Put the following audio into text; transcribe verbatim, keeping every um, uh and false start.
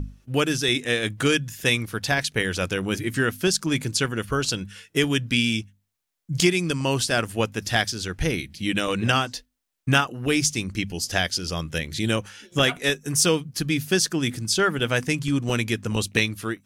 what is a, a good thing for taxpayers out there. If you're a fiscally conservative person, it would be getting the most out of what the taxes are paid, you know, yes. not not wasting people's taxes on things, you know, like, yeah. and so to be fiscally conservative, I think you would want to get the most bang for